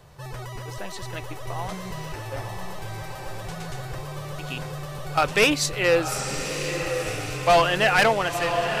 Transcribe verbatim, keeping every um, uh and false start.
This thing's just gonna keep falling. Tiki. Uh, base is well, and I don't want to say.